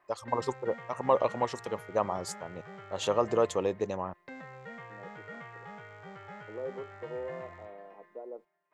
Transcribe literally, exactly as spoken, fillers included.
اخر مره شفت اخر مره اخر مره شفتك كان في جامعه يا اسطى، يعني أنا شغال دلوقتي ولا ايه الدنيا معاك؟ والله بص هو آه، هبدأ لك